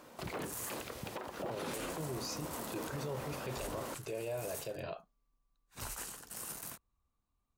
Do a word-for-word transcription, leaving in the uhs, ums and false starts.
On le retrouve aussi de plus en plus fréquemment derrière la caméra.